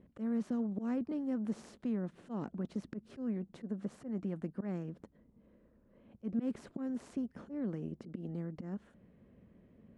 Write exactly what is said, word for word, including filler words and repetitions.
There is a widening of the sphere of thought which is peculiar to the vicinity of the grave. It makes one see clearly to be near death.